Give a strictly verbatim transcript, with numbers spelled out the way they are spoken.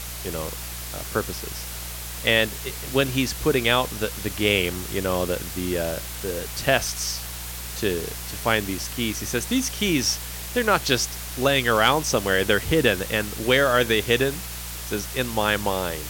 you know, uh, purposes. And it, when he's putting out the, the game, you know, the the, uh, the tests to to find these keys, he says these keys, they're not just laying around somewhere, they're hidden. And where are they hidden? He says, in my mind.